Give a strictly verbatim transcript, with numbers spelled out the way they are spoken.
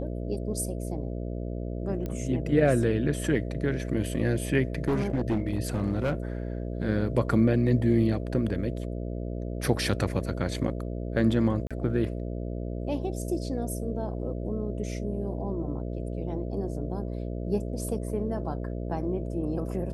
yetmiş sekseni. Böyle düşünebiliriz. Diğerleriyle sürekli görüşmüyorsun. Yani sürekli görüşmediğin bir insanlara e, bakın ben ne düğün yaptım demek, çok şatafata kaçmak bence mantıklı değil. E, hepsi için aslında onu düşünüyor olmamak gerekiyor. Yani en azından yetmiş seksenine bak ben ne düğün yapıyorum